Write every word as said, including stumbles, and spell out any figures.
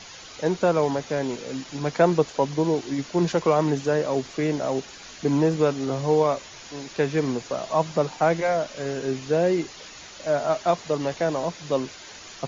انت لو مكاني، المكان بتفضله يكون شكله عامل ازاي او فين؟ او بالنسبة اللي هو كجيم، فافضل حاجة آه، ازاي آه، افضل مكان او افضل